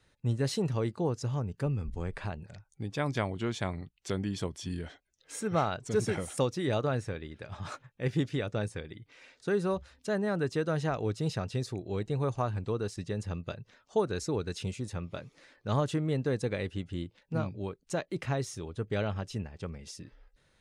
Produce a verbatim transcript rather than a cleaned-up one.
你的兴头一过之后，你根本不会看了。你这样讲，我就想整理手机了，是吧？就是手机也要断舍离的 A P P 也要断舍离。所以说在那样的阶段下，我已经想清楚，我一定会花很多的时间成本，或者是我的情绪成本，然后去面对这个 A P P。那我在一开始我就不要让它进来就没事。